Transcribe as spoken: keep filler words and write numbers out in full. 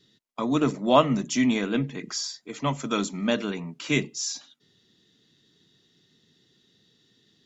I would have won the Junior Olympics if not for those meddling kids.